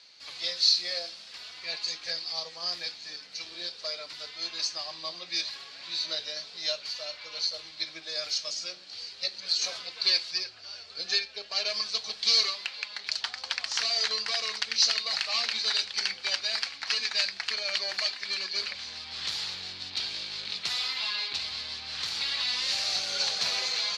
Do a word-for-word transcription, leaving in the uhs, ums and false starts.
Gençliğe gerçekten armağan etti. Cumhuriyet Bayramı'nda böylesine anlamlı bir yüzmede bir yarışta arkadaşlarımın birbiriyle yarışması hepimizi çok mutlu etti. Öncelikle bayramınızı kutluyorum. Sağ olun, var olun. İnşallah daha güzel etkinliklerde yeniden bir arada olmak dileğiyle.